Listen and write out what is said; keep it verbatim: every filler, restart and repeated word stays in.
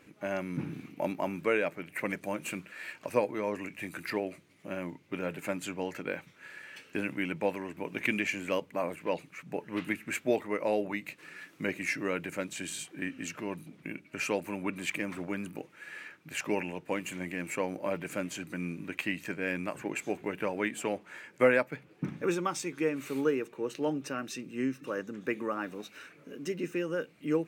Um, I'm, I'm very happy with the twenty points, and I thought we always looked in control uh, with our defence as well today. They didn't really bother us, but the conditions helped that as well. But we, we spoke about it all week, making sure our defence is is good. They're solving and winning this games with wins, but they scored a lot of points in the game, so our defence has been the key today, and that's what we spoke about all week, so very happy. It was a massive game for Leigh, of course, long time since you've played them, big rivals. Did you feel that your